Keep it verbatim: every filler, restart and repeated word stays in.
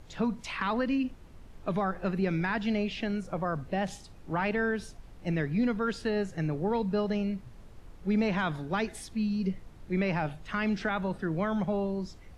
totality of our of the imaginations of our best writers and their universes and the world building. We may have light speed, we may have time travel through wormholes,